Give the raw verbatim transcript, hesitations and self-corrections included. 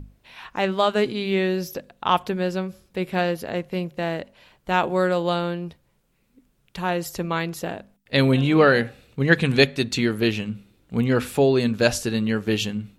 I love that you used optimism, because I think that that word alone ties to mindset. And when you are when you're convicted to your vision, when you're fully invested in your vision,